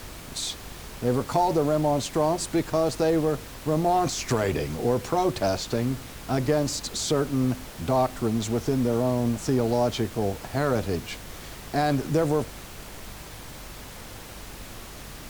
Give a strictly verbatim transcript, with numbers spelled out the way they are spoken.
They were called the Remonstrants because they were remonstrating or protesting against certain doctrines within their own theological heritage. And there were